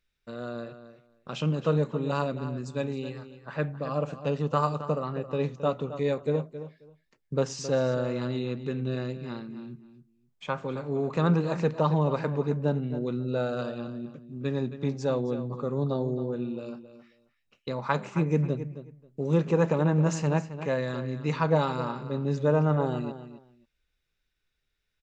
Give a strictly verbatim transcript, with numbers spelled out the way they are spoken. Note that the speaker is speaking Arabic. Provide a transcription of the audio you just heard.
عشان ايطاليا كلها بالنسبه لي احب اعرف التاريخ بتاعها اكتر عن التاريخ بتاع تركيا وكده. بس آه، يعني بن يعني مش عارف اقول إيه. وكمان الاكل بتاعهم انا بحبه جدا، وال يعني بين البيتزا والمكرونه وال يعني وحاجات كتير جدا. وغير كده كمان الناس هناك، يعني دي حاجه بالنسبه لي انا انا